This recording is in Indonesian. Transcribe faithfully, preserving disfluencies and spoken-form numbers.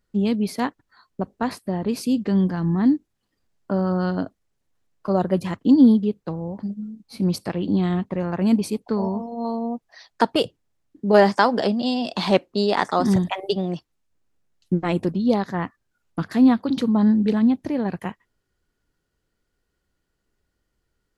dia bisa lepas dari si genggaman eh, keluarga jahat ini gitu. Hmm. Si misterinya, thrillernya di situ. Oh, tapi boleh tahu gak ini happy atau sad Mm. ending nih? Nah, itu dia, Kak. Makanya aku cuman bilangnya thriller, Kak.